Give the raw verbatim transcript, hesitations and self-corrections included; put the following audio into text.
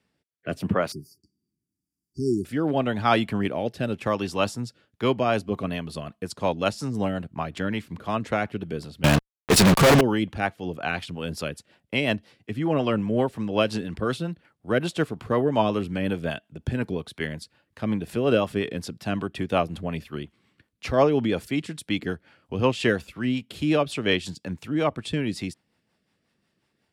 That's impressive. If you're wondering how you can read all ten of Charlie's lessons, go buy his book on Amazon. It's called Lessons Learned, My Journey from Contractor to Businessman. It's an incredible read packed full of actionable insights. And if you want to learn more from the legend in person, register for Pro Remodeler's main event, the Pinnacle Experience, coming to Philadelphia in September two thousand twenty-three. Charlie will be a featured speaker where he'll share three key observations and three opportunities he's